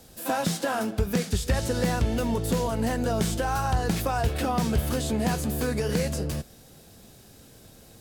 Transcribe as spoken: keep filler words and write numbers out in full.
Verstand bewegte Städte, lärmende Motoren, Hände aus Stahl. Qual kommen mit frischen Herzen für Geräte.